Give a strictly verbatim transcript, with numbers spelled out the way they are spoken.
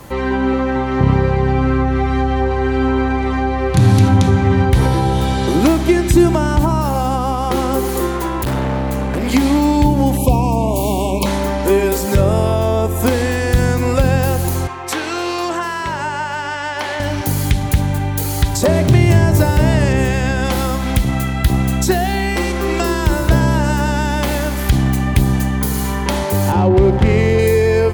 Look into my heart and you will find there's nothing left to hide. Take me as I am, take my life, I will give